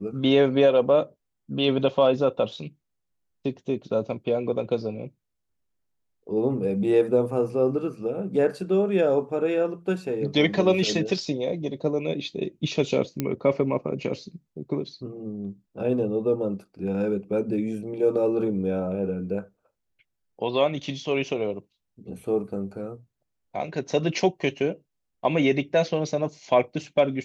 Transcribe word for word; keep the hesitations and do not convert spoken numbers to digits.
Bir ev bir araba. Bir evi de faize atarsın. Tık tık zaten piyangodan kazanıyorsun. Oğlum e, bir evden fazla alırız la. Gerçi doğru ya, o parayı alıp da şey Geri kalanı yapabiliriz hani. işletirsin ya. Geri kalanı işte iş açarsın. Böyle kafe mafa açarsın. Takılırsın. Hmm, aynen, o da mantıklı ya. Evet, ben de yüz milyon alırım ya herhalde. O zaman ikinci soruyu soruyorum. E, sor kanka. Kanka tadı çok kötü. Ama yedikten sonra sana farklı süper güç